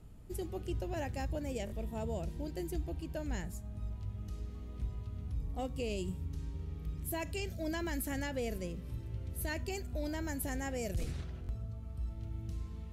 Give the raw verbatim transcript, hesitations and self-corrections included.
Júntense un poquito para acá con ellas, por favor. Júntense un poquito más. Ok. Saquen una manzana verde. Saquen una manzana verde.